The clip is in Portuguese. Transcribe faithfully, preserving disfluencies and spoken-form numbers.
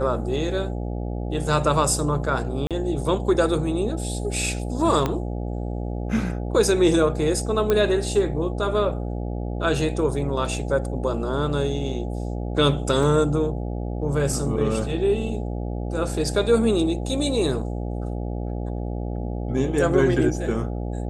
geladeira. Ele já tava assando uma carninha. Ele, vamos cuidar dos meninos? Vamos. Coisa melhor que esse. Quando a mulher dele chegou, tava a gente ouvindo lá Chiclete com Banana e cantando, conversando uhum. besteira. E ela fez, cadê os meninos? Que menino? Nem lembro a gestão.